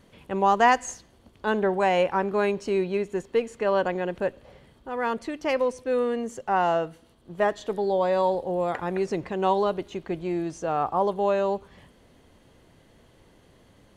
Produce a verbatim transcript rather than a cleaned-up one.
And while that's underway, I'm going to use this big skillet. I'm going to put around two tablespoons of vegetable oil, or I'm using canola, but you could use uh, olive oil.